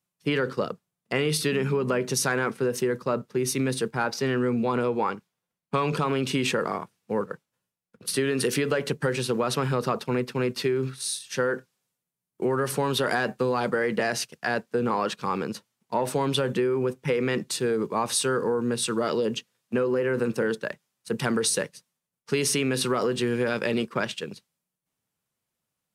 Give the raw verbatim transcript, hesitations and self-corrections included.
Theater Club. Any student who would like to sign up for the Theater Club, please see Mister Papston in room one oh one. Homecoming t-shirt off order. Students, if you'd like to purchase a Westmont Hilltop twenty twenty-two shirt, order forms are at the library desk at the Knowledge Commons. All forms are due with payment to Officer or Mister Rutledge no later than Thursday, September sixth. Please see Mister Rutledge if you have any questions.